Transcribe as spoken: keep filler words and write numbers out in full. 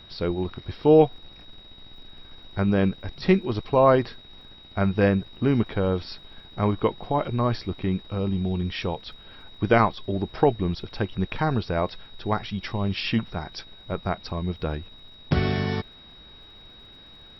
So we'll look at before, and then a tint was applied, and then Luma curves, and we've got quite a nice looking early morning shot without all the problems of taking the cameras out to actually try and shoot that at that time of day.